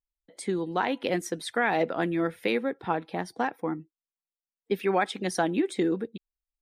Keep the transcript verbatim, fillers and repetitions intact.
to like and subscribe on your favorite podcast platform. If you're watching us on YouTube,